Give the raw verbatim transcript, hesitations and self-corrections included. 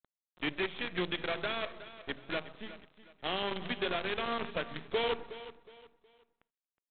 des déchets biodégradables et plastiques en vue de la relance agricole